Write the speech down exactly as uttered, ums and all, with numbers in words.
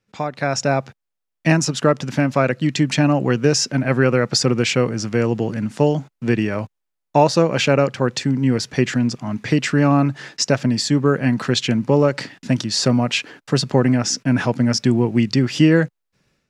podcast app, and subscribe to the FanFlyDeck YouTube channel, where this and every other episode of the show is available in full video. Also, a shout out to our two newest patrons on Patreon, Stephanie Suber and Christian Bullock. Thank you so much for supporting us and helping us do what we do here.